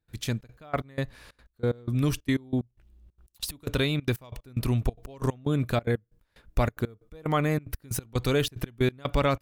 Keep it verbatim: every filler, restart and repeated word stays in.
suficientă carne, că nu știu, știu că trăim de fapt într-un popor român care parcă permanent când sărbătorește trebuie neapărat